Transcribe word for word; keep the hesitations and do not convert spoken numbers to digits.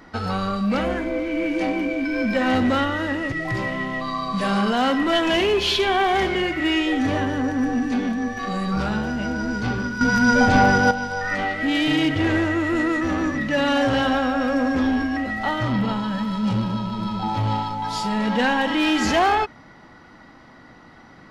Aman damai dalam Malaysia, negeri yang permai, hidup dalam aman sedari zaman.